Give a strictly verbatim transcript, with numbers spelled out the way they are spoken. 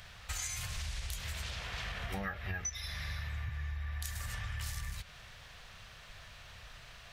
More amps.